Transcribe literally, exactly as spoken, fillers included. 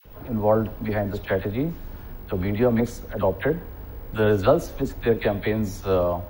involved behind the strategy. So Video Mix adopted. The results which their campaigns uh,